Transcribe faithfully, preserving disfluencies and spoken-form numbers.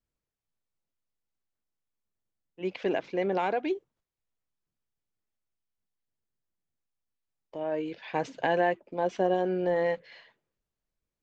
ليك في الافلام العربي؟ طيب هسألك مثلا،